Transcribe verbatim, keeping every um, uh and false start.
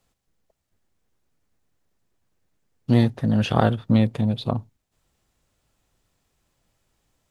مين التاني؟ مش عارف مين التاني بصراحة.